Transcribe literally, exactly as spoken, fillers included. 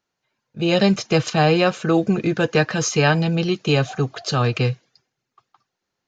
Während der Feier flogen über der Kaserne Militärflugzeuge.